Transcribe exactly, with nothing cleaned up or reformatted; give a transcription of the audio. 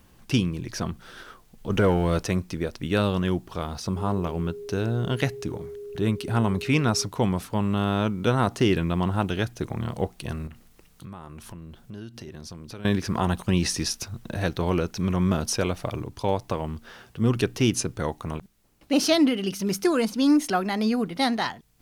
ting liksom. Och då tänkte vi att vi gör en opera som handlar om ett, en rättegång. Det handlar om en kvinna som kommer från den här tiden där man hade rättegångar och en man från nutiden. Som, så det är liksom anakronistiskt helt och hållet, men de möts i alla fall och pratar om de olika tidsepokerna. Men kände du liksom historiens vingslag när ni gjorde den där?